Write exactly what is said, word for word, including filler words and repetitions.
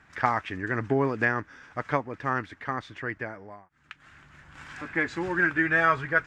concoction. You're going to boil it down a couple of times to concentrate that lot. Okay, so what we're going to do now is we got